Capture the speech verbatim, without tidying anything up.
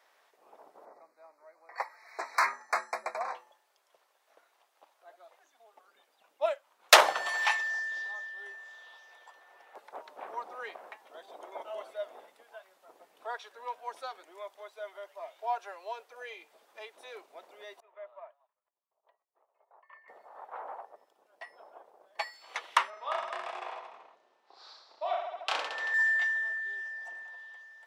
Come down the right way. Back up. Foot. four three. Correction three one four seven. Correction three one four seven. three one four seven, verify. Quadrant one three eight two. one three eight two, verify.